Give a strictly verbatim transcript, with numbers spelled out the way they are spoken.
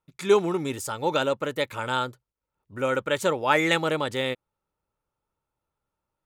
इतल्यो म्हूण मिरसांगो घालप रे त्या खाणांत? ब्लड प्रॅशर वाडलें मरे म्हाजें!